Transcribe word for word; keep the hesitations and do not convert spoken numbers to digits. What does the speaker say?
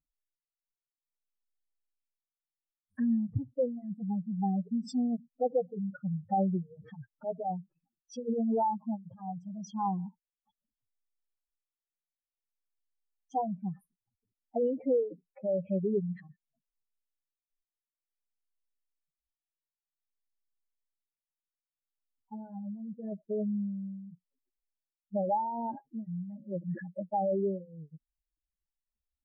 อ่าถ้าเป็นงานสบายๆที่ชอบก็จะเป็นของเกาหลีค่ะก็จะชื่อเรื่องว่าโฮมทาวน์ชัชชาใช่ค่ะอันนี้คือเคยเคยได้ยินค่ะอ่ามันจะเป็นแบบว่าเหมือนนางเอกนะคะจะไปอยู่